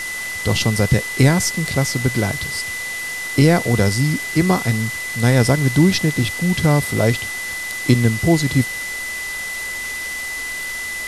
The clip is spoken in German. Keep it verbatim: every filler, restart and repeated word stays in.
doch schon seit der ersten Klasse begleitest, er oder sie immer ein, naja, sagen wir durchschnittlich guter, vielleicht in einem positiv